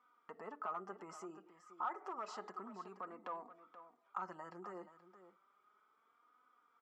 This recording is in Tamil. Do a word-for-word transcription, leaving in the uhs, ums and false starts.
ரெண்டு பேரும் கலந்து பேசி அடுத்த வருஷத்துக்குன்னு முடிவு பண்ணிட்டோம். அதுல இருந்து